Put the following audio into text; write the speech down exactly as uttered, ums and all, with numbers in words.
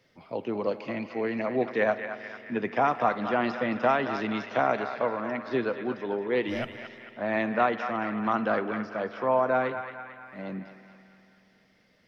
I'll do what I can for you. Now, I walked out into the car park and James Fantasia's in his car just hovering around because he was at Woodville already. Yep. And they train Monday, Wednesday, Friday. And